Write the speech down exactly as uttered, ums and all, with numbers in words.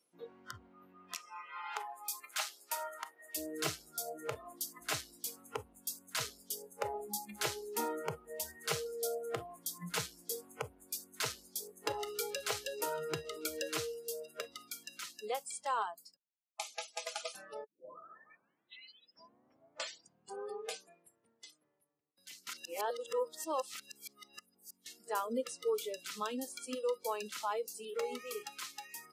Let's start. Allotropes of down exposure minus zero point five zero E V.